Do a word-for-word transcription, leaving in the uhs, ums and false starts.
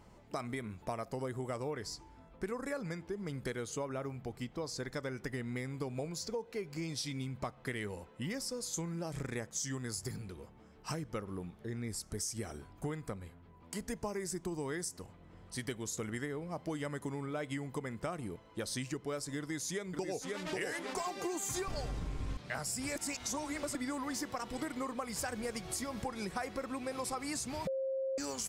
También para todo hay jugadores, pero realmente me interesó hablar un poquito acerca del tremendo monstruo que Genshin Impact creó. Y esas son las reacciones dentro, Hyperbloom en especial. Cuéntame, ¿qué te parece todo esto? Si te gustó el video, apóyame con un like y un comentario, y así yo pueda seguir diciendo, diciendo en conclusión. Así es, chicos, este video lo hice para poder normalizar mi adicción por el Hyperbloom en los abismos. Dios